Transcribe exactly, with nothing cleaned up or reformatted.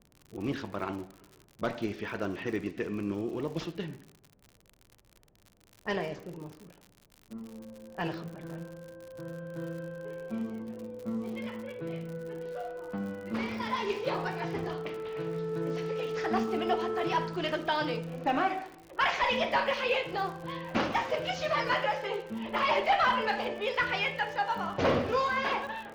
ومين خبر عنه؟ بركي في حدا حابب ينتقم منه ولبسه التهمة. أنا يا أستاذ منصور، أنا خبرت عنه. إذا فكرك تخلصتي منه بهالطريقة بتكوني غلطانة. تمام؟ ما رح خليك تدمري حياتنا، بتكسر كل شيء بهالمدرسة، رح يهدمها قبل ما تهدمي لنا حياتنا بسببها. روحي